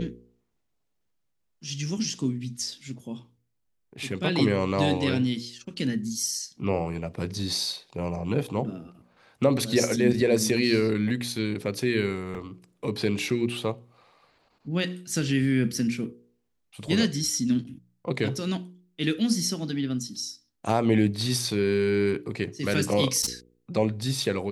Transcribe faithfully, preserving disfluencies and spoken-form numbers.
J'ai dû voir jusqu'au huit, je crois. Je sais pas, pas combien il y en a en deux derniers. Je crois qu'il y en a dix. Non, il n'y en a pas dix. Il y en a neuf, non? Bah, Non, parce bah qu'il y a, il y a la série euh, Lux, enfin, tu sais, euh, Hobbs and Shaw, tout ça. Ouais, ça j'ai vu Hobbs and Shaw. C'est trop Il y en a bien. dix sinon. Ok. Attends, non. Et le onze, il sort en deux mille vingt-six. Ah, mais le dix, euh, ok. C'est Bah, Fast dans, X. dans le dix, il y a le